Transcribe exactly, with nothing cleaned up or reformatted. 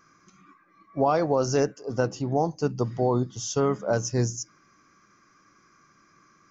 Why was it that he wanted the boy to serve as his